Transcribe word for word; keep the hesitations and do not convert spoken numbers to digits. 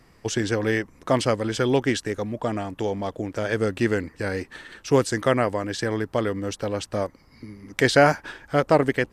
Osin se oli kansainvälisen logistiikan mukanaan tuomaa, kun tämä Ever Given jäi Suezin kanavaan, niin siellä oli paljon myös tällaista kesä-tarviketta